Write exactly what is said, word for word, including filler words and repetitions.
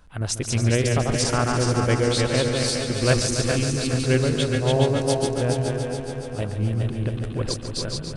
And as the king raised up his hand over the beggars' heads to bless the fields and rivers and all that's good there, I leaned and looked westward.